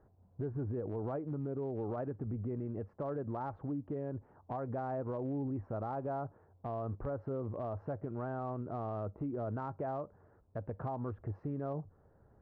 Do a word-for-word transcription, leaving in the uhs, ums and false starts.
This is it. We're right in the middle. We're right at the beginning. It started last weekend. Our guy, Raul Lizarraga, uh, impressive uh, second round uh, t- uh, knockout at the Commerce Casino.